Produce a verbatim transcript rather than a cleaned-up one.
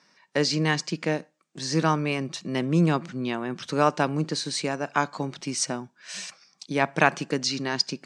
A ginástica, geralmente, na minha opinião, em Portugal está muito associada à competição e à prática de ginástica